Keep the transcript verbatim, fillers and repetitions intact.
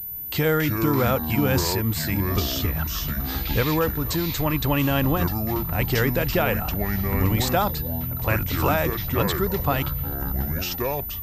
Carried throughout U S M C boot camp. Everywhere Platoon twenty twenty-nine went, I carried that guide on. When we stopped, I planted the flag, unscrewed the pike. When we stopped,